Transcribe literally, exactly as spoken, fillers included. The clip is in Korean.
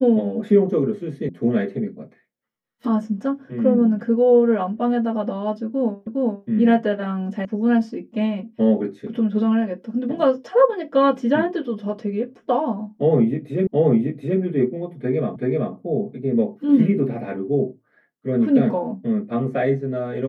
어. 어 실용적으로 쓸 수 있는 좋은 아이템인 것 같아. 아 진짜? 음. 그러면은 그거를 안방에다가 놔 가지고 그리고 음. 일할 때랑 잘 구분할 수 있게 어 그렇지. 좀 조정을 해야겠다. 근데 뭔가 찾아보니까 디자인들도 다 되게 예쁘다. 어 이제 디자인 어 이제 디자인들도 예쁜 것도 되게 많 되게 많고 이게 뭐 음. 길이도 다 다르고 그러니까 그니까. 어 방 사이즈나 이런